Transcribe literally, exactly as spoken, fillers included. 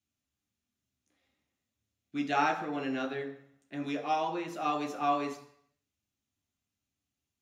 We die for one another, and we always, always, always